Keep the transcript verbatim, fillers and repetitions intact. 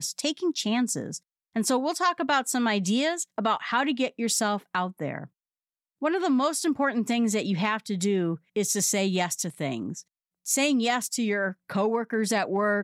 taking chances. And so we'll talk about some ideas about how to get yourself out there. One of the most important things that you have to do is to say yes to things. Saying yes to your coworkers at work,